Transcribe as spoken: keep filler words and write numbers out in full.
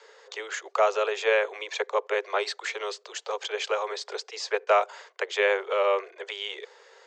Ti už ukázali, že umí překvapit, mají zkušenost už toho předešlého mistrovství světa, takže uh, ví,